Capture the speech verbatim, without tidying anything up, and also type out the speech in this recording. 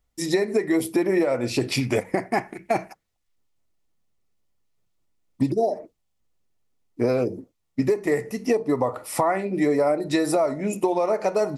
İzleyeceğini de gösteriyor yani şekilde. Bir de e, bir de tehdit yapıyor bak. Fine diyor yani ceza yüz dolara kadar